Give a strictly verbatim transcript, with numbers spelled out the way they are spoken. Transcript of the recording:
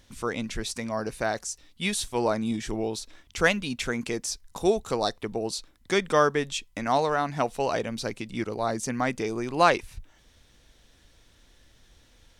for interesting artifacts, useful unusuals, trendy trinkets, cool collectibles, good garbage, and all-around helpful items I could utilize in my daily life.